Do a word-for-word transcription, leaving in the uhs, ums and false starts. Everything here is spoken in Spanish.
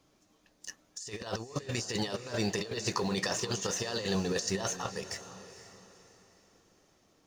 Se graduó de diseñadora de interiores y comunicación social en la Universidad A P E C.